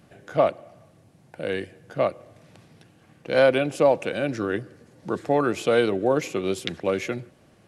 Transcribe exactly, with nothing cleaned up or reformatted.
cut, pay cut. To add insult to injury, reporters say the worst of this inflation